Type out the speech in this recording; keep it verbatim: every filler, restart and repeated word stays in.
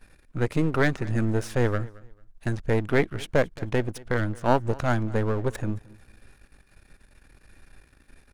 The king granted him this favor, and paid great respect to David's parents all the time they were with him.